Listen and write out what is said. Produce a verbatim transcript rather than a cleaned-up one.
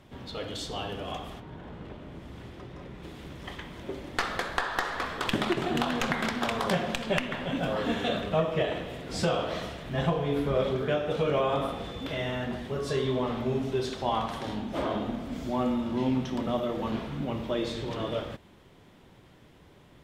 So I just slide it off. Okay, so now we've, uh, we've got the hood off, and let's say you want to move this clock from, from one room to another, one, one place to another.